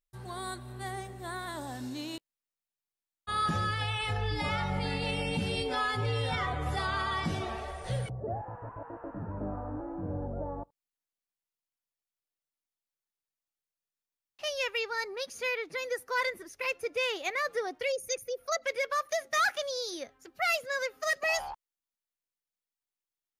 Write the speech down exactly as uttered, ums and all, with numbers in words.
Everyone, make sure to join the squad and subscribe today, and I'll do a three sixty flip-a-dip off this balcony! Surprise, mother flippers!